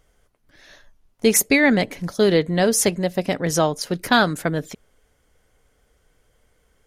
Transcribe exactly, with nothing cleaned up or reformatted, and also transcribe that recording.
The experiment concluded no significant results would come from the theory.